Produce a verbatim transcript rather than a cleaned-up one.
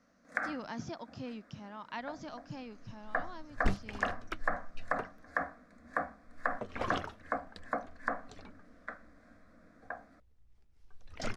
Still, I say okay, you cannot. I don't say okay, you cannot. What am I to say?